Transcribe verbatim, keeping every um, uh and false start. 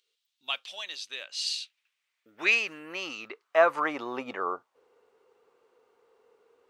My point is this. We need every leader